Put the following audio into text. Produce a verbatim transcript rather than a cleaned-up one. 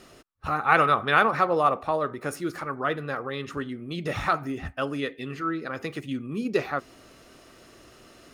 I, I don't know. I mean, I don't have a lot of Pollard because he was kind of right in that range where you need to have the Elliott injury. And I think if you need to have